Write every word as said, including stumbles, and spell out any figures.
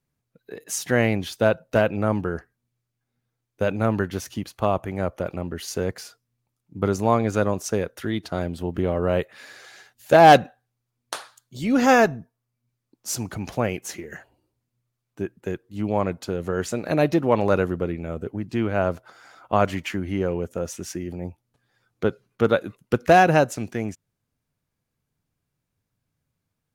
strange that that number, that number just keeps popping up, that number six. But as long as I don't say it three times, we'll be all right. Thad, you had some complaints here that, that you wanted to verse. And, and I did want to let everybody know that we do have Audrey Trujillo with us this evening. But but but Thad had some things